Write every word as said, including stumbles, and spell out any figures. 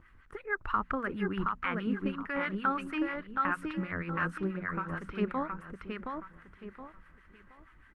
Did your papa let you eat anything good, Elsie? Asked Mary Leslie across the table.